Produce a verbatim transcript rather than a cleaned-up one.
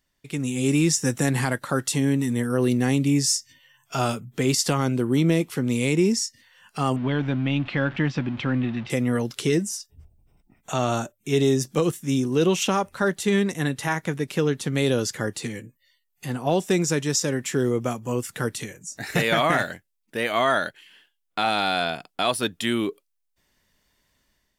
in the eighties that then had a cartoon in the early nineties uh, based on the remake from the eighties, um, where the main characters have been turned into ten-year-old kids. Uh, it is both the Little Shop cartoon and Attack of the Killer Tomatoes cartoon. And all things I just said are true about both cartoons. They are. They are. Uh, I also do